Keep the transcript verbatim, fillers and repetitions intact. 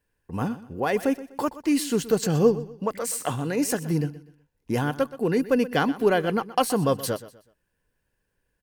मा वाइफाई कति सुस्त छ हौ, म त सहनै सक्दिनँ। यहाँ त कुनै पनि काम पुरा गर्न असम्भव छ।